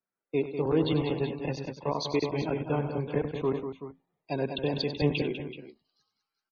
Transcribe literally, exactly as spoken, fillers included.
It originated as a cross between a Duncan grapefruit and a twentieth century.